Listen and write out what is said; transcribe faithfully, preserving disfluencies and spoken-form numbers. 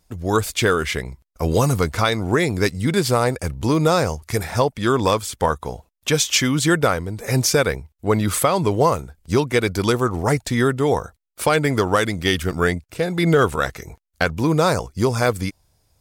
worth cherishing. A one-of-a-kind ring that you design at Blue Nile can help your love sparkle. Just choose your diamond and setting. When you've found the one, you'll get it delivered right to your door. Finding the right engagement ring can be nerve-wracking. At Blue Nile, you'll have the